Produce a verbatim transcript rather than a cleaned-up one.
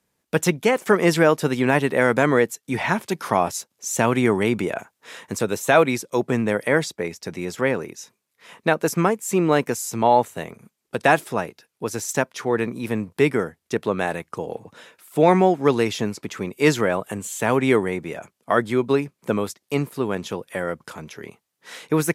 But to get from Israel to the United Arab Emirates, you have to cross Saudi Arabia. And so the Saudis opened their airspace to the Israelis. Now, this might seem like a small thing, but that flight was a step toward an even bigger diplomatic goal: formal relations between Israel and Saudi Arabia, arguably the most influential Arab country. It was the